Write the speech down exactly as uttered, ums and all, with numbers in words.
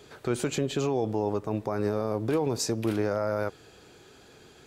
То есть очень тяжело было в этом плане. Бревна все были, а